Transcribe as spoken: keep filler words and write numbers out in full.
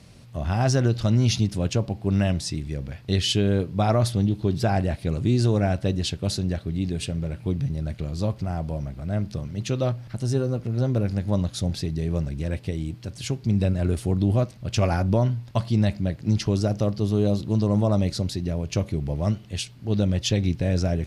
a ház előtt, ha nincs nyitva a csap, akkor nem szívja be. És bár azt mondjuk, hogy zárják el a vízórát, egyesek azt mondják, hogy idős emberek hogy menjenek le az aknába, meg a nem tudom micsoda. Hát azért az embereknek vannak szomszédjai, vannak gyerekei, tehát sok minden előfordulhat a családban. Akinek meg nincs hozzátartozója, azt gondolom valamelyik szomszédjával csak jobban van, és oda megy, segít, elzárja,